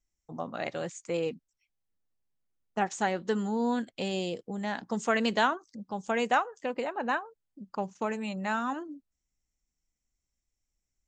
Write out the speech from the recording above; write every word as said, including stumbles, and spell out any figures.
Vamos a ver, este, Dark Side of the Moon, eh, una, Comforting Me Down, Comforting Me Down, creo que llama Down, Comforting Me Down.